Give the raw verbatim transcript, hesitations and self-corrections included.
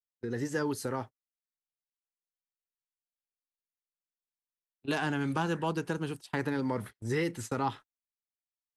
لذيذ قوي الصراحه. لا انا من بعد البعد التالت ما شفتش حاجه تانية لمارفل، زهقت الصراحه.